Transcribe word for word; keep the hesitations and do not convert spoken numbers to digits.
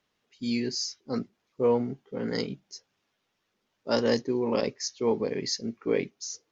pears and pomegranate, but I do like strawberries and grapes.